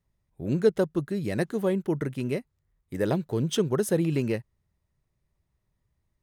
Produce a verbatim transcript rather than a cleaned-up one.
உங்க தப்புக்கு எனக்கு ஃபைன் போட்டிருக்கீங்க, இதெல்லாம் கொஞ்சம் கூட சரியில்லைங்க.